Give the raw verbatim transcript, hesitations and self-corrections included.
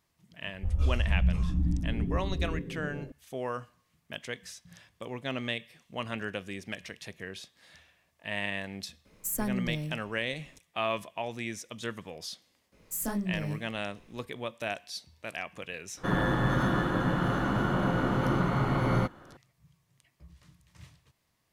and when it happened. And we're only going to return four metrics, but we're going to make one hundred of these metric tickers. And Sunday. We're going to make an array of all these observables. Sunday. And we're going to look at what that, that output is.